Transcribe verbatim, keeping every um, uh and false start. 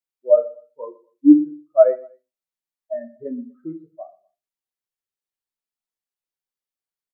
was, quote, Jesus Christ and Him crucified.